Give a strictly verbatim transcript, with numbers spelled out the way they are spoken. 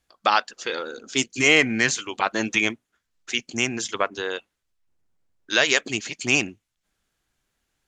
بعد في, في اتنين نزلوا بعد اند جيم. في اتنين نزلوا بعد. لا يا ابني، في اتنين.